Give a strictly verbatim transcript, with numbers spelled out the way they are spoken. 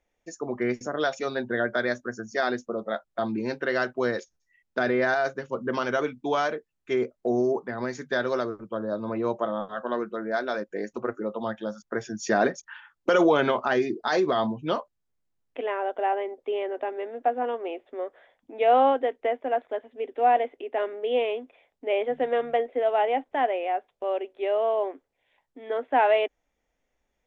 es como que esa relación de entregar tareas presenciales, pero también entregar pues tareas de, de manera virtual, que, o oh, déjame decirte algo, la virtualidad no me llevo para nada con la virtualidad, la detesto, prefiero tomar clases presenciales, pero bueno, ahí, ahí vamos, ¿no? Claro, claro, entiendo, también me pasa lo mismo. Yo detesto las clases virtuales y también, de hecho, se me han vencido varias tareas por yo no saber